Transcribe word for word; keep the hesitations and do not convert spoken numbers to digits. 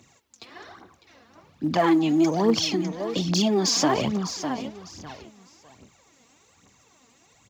Даня Милохин и Дина Саева.